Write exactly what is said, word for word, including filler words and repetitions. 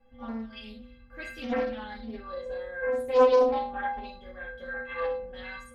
Lonely, Christy Vernon, who is our station and marketing director at Mass